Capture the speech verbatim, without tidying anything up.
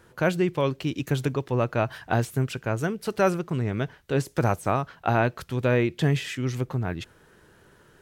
każdej Polki i każdego Polaka z tym przekazem. Co teraz wykonujemy? To jest praca, której część już wykonaliśmy.